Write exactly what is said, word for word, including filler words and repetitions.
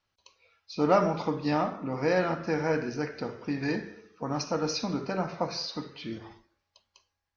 Cela montre bien le réel intérêt des acteurs privés pour l'installation de telles infrastructures.